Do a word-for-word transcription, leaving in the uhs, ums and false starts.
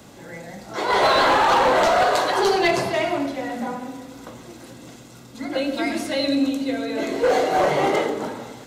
Until the next day when Kiana found me. Thank you for saving me, Kyo-Yo.